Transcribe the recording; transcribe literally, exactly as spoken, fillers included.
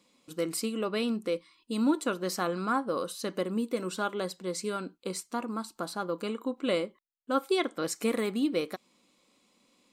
del siglo veinte y muchos desalmados se permiten usar la expresión estar más pasado que el cuplé, lo cierto es que revive